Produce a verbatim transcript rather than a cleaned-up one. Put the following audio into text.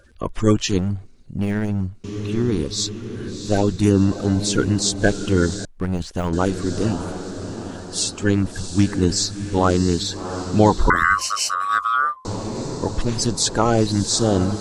approaching, nearing, curious, thou dim, uncertain spectre, bringest thou life or death, strength, weakness, blindness, more paralysis than ever, or placid skies and sun,